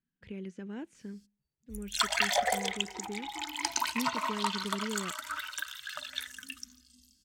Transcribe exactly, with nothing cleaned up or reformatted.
к реализоваться. Может быть, просто помогло тебе. Ну, как я уже говорила,